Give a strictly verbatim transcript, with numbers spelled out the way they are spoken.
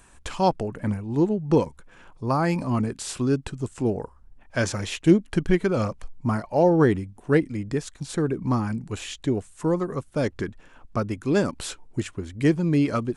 toppled and a little book lying on it slid to the floor. As I stooped to pick it up, my already greatly disconcerted mind was still further affected by the glimpse which was given me of it